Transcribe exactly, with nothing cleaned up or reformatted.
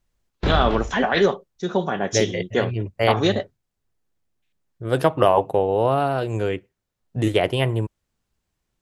Nhưng mà phải nói được chứ không phải là để để, chỉ để kiểu mình đọc viết xem ấy. với góc độ của người đi dạy tiếng Anh như